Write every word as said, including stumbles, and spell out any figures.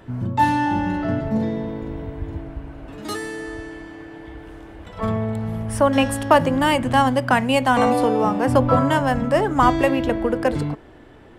So next பார்த்திங்கன்னா இதுதான் வந்து கன்னியதானம் சொல்லுவாங்க. ஸோ பொண்ணை வந்து மாப்பிள்ளை வீட்டில் கொடுக்கறதுக்கு